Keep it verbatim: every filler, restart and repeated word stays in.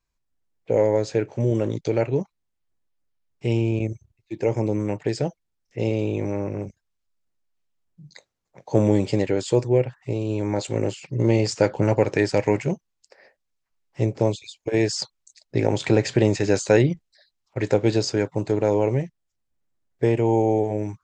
Ya va a ser como un añito largo. Eh, Estoy trabajando en una empresa em, como ingeniero de software. Eh, más o menos me está con la parte de desarrollo. Entonces, pues, digamos que la experiencia ya está ahí. Ahorita pues ya estoy a punto de graduarme, pero